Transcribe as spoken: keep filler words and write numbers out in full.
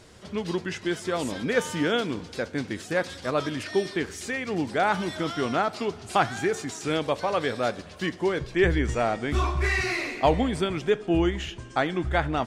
no grupo especial, não. Nesse ano, setenta e sete, ela beliscou o terceiro lugar no campeonato, mas esse samba, fala a verdade, ficou eternizado, hein? Alguns anos depois, aí no carnaval,